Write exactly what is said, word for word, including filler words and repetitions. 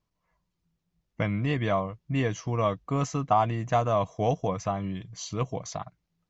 本列表列出了哥斯达黎加的活火山与死火山。